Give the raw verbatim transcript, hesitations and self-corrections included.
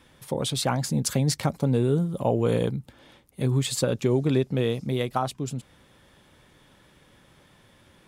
får så chancen i en træningskamp dernede, og øh, jeg kan huske, at jeg sad og jokede lidt med, med Erik Rasmussen.